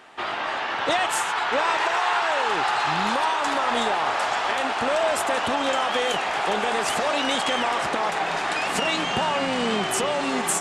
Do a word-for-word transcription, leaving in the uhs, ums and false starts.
Jetzt! Jawohl! Mamma mia! Entblößte Thunabwehr. Und wenn es vorhin nicht gemacht hat, Frimpong zum